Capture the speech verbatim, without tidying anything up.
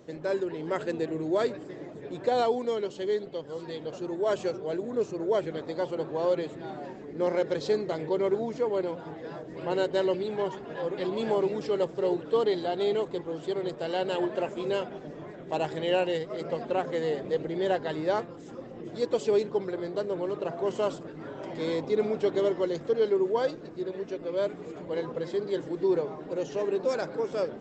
de una imagen del Uruguay, y cada uno de los eventos donde los uruguayos, o algunos uruguayos, en este caso los jugadores, nos representan con orgullo, bueno, van a tener los mismos, el mismo orgullo los productores laneros que producieron esta lana ultra fina para generar estos trajes de, de primera calidad. Y esto se va a ir complementando con otras cosas que tienen mucho que ver con la historia del Uruguay y tienen mucho que ver con el presente y el futuro. Pero sobre todas las cosas,